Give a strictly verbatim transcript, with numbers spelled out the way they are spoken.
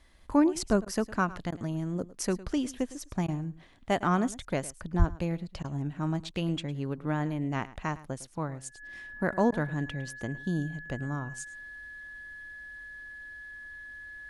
Corny spoke so confidently and looked so pleased with his plan that honest Chris could not bear to tell him how much danger he would run in that pathless forest where older hunters than he had been lost.